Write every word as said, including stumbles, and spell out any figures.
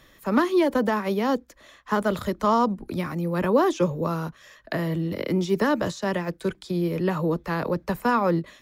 فما هي تداعيات هذا الخطاب يعني ورواجه وانجذاب الشارع التركي له والتفاعل